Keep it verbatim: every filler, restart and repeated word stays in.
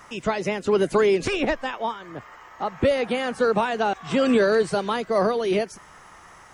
He tries answer with a three, and she hit that one. A big answer by the juniors. Uh, Micah Hurley hits